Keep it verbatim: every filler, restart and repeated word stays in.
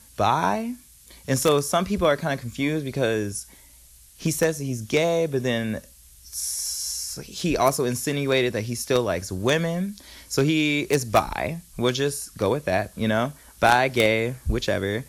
bi. And so some people are kind of confused because he says that he's gay, but then he also insinuated that he still likes women. So he is bi. We'll just go with that, you know? Bi, gay, whichever.